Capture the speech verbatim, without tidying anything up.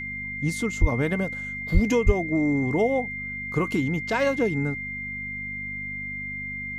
있을 수가. 왜냐하면 구조적으로 그렇게 이미 짜여져 있는